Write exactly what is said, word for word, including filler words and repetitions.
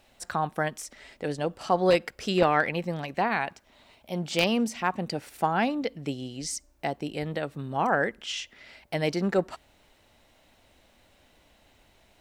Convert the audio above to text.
conference. There was no public P R, anything like that. And James happened to find these at the end of March, and they didn't go